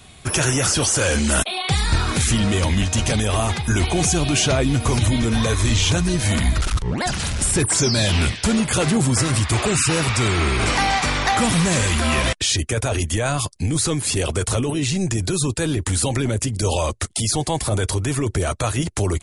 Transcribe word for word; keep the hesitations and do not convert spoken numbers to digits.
Carrière sur scène. Filmé en multicaméra, le concert de Scheim comme vous ne l'avez jamais vu. Cette semaine, Tonic Radio vous invite au concert de Corneille. Chez Qatari Diar, nous sommes fiers d'être à l'origine des deux hôtels les plus emblématiques d'Europe, qui sont en train d'être développés à Paris pour le